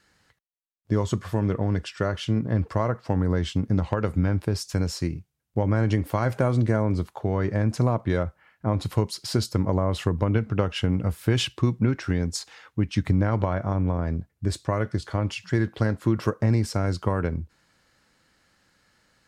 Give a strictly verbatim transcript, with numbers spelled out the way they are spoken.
They also perform their own extraction and product formulation in the heart of Memphis, Tennessee. While managing five thousand gallons of koi and tilapia, Ounce of Hope's system allows for abundant production of fish poop nutrients, which you can now buy online. This product is concentrated plant food for any size garden.